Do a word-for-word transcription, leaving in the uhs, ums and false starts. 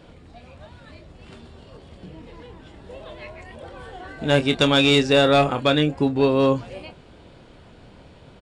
Nah, kita mari ziarah apa nih kubur